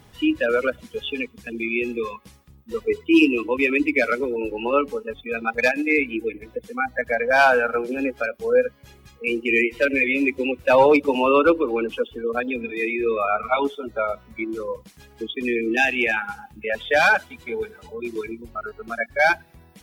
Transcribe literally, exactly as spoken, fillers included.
sí saber las situaciones que están viviendo los vecinos. Obviamente que arranco con Comodoro, pues es la ciudad más grande, y bueno, esta semana está cargada de reuniones para poder eh, interiorizarme bien de cómo está hoy Comodoro, porque bueno, yo hace dos años me había ido a Rawson, estaba cumpliendo funciones de un área de allá, así que bueno, hoy volvimos a retomar acá.